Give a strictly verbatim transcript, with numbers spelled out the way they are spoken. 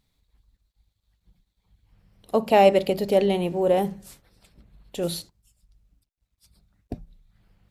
Ok, perché tu ti alleni pure? Giusto.